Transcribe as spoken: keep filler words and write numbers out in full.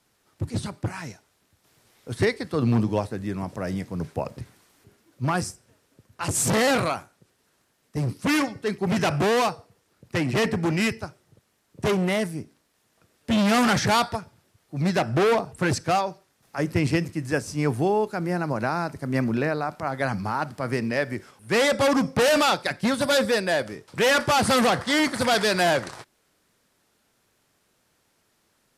Porque isso é praia. Eu sei que todo mundo gosta de ir numa prainha quando pode. Mas a serra tem frio, tem comida boa, tem gente bonita, tem neve, pinhão na chapa, comida boa, frescal. Aí tem gente que diz assim, eu vou com a minha namorada, com a minha mulher lá para Gramado, para ver neve. Venha para Urupema, que aqui você vai ver neve. Venha para São Joaquim, que você vai ver neve.